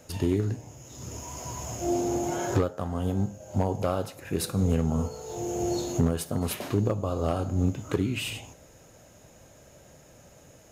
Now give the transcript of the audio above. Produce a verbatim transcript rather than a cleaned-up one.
dele, pela tamanha maldade que fez com a minha irmã. Nós estamos tudo abalado, muito triste.